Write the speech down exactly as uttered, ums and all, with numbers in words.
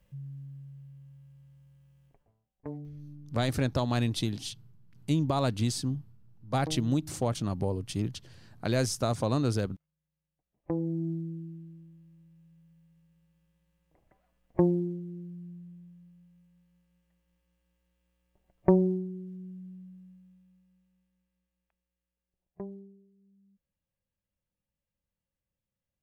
Vai enfrentar o Marin Cilic embaladíssimo. Bate muito forte na bola o Cilic. Aliás, você estava falando, Eusébio?